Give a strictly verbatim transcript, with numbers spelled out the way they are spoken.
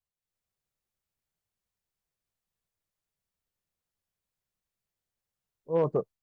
ओ तो